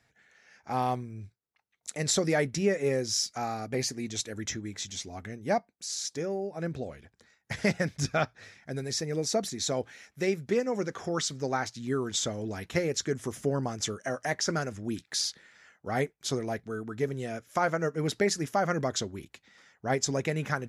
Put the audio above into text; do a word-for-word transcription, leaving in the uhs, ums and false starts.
Um, and so the idea is uh, basically just every two weeks you just log in. Yep, still unemployed. And uh, and then they send you a little subsidy. So they've been over the course of the last year or so like, hey, it's good for four months or, or X amount of weeks, right? So they're like, we're we're giving you five hundred. It was basically five hundred bucks a week, right? So like any kind of